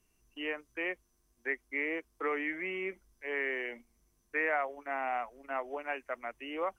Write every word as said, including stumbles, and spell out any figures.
consciente de que prohibir eh, sea una, una buena alternativa